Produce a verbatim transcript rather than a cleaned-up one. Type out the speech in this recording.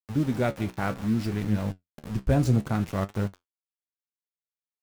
do the gut rehab. Usually, you know, depends on the contractor.